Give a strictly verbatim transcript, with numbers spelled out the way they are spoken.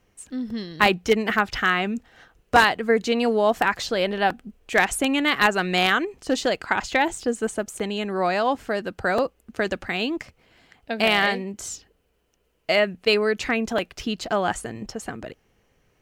Mm-hmm. I didn't have time. But Virginia Woolf actually ended up dressing in it as a man. So she like cross-dressed as the Subsinian royal for the pro for the prank. Okay. And uh, they were trying to like teach a lesson to somebody.